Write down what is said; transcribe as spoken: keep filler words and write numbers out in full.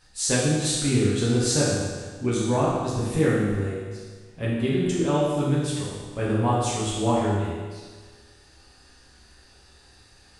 Seven spears, and the seventh was wrought as the fairy blades, and given to Elf the minstrel by the monstrous water nymphs.